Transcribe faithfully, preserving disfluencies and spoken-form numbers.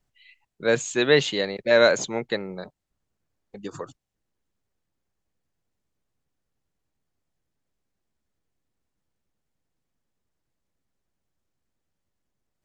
بس ماشي يعني، لا بأس، ممكن ندي فرصة.